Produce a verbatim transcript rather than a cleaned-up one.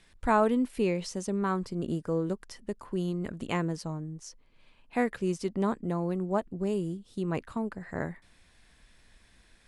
Proud and fierce as a mountain eagle looked the queen of the Amazons. Heracles did not know in what way he might conquer her.